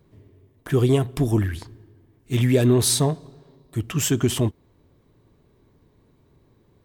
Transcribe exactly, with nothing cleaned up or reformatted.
plus rien pour lui, et lui annonçant que tout ce que son